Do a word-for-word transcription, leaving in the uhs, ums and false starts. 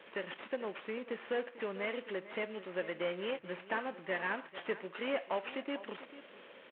се разчита на общините съакционери в лечебното заведение да станат гарант, ще покрие общите и